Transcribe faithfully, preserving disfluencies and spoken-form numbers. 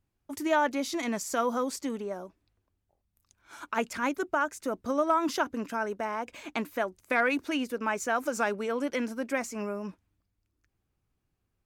to the audition in a Soho studio. I tied the box to a pull-along shopping trolley bag and felt very pleased with myself as I wheeled it into the dressing room.